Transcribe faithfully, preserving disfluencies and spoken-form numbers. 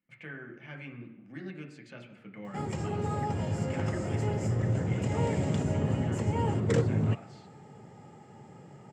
After having really good success with Fedora, we thought,